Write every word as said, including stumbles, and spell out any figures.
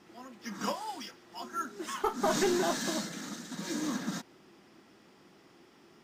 Why don't you go, you fucker? Oh, no.